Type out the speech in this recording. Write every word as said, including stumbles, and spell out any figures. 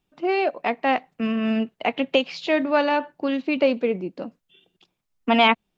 মধ্যে একটা উম একটা টেক্সচার্ড ওয়ালা কুলফি টাইপের দিত, মানে